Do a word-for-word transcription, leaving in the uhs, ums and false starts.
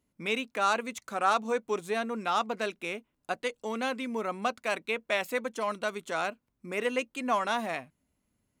ਮੇਰੀ ਕਾਰ ਵਿੱਚ ਖ਼ਰਾਬ ਹੋਏ ਪੁਰਜ਼ਿਆਂ ਨੂੰ ਨਾ ਬਦਲ ਕੇ ਅਤੇ ਉਹਨਾਂ ਦੀ ਮੁਰੰਮਤ ਕਰਕੇ ਪੈਸੇ ਬਚਾਉਣ ਦਾ ਵਿਚਾਰ ਮੇਰੇ ਲਈ ਘਿਣਾਉਣਾ ਹੈ।